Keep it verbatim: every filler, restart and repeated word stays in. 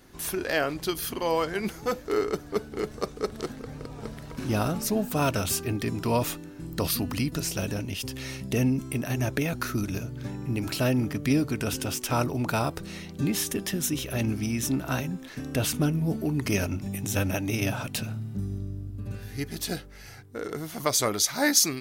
Ernte freuen. Ja, so war das in dem Dorf. Doch so blieb es leider nicht, denn in einer Berghöhle, in dem kleinen Gebirge, das das Tal umgab, nistete sich ein Wesen ein, das man nur ungern in seiner Nähe hatte. Wie bitte? Was soll das heißen?